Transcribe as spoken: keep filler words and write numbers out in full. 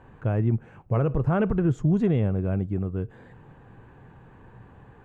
കാര്യം വളരെ പ്രധാനപ്പെട്ടൊരു സൂചനയാണ് കാണിക്കുന്നത്.